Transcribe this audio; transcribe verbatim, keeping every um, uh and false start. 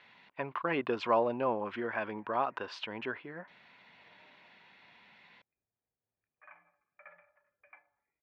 And pray does Rolla know of your having brought this stranger here?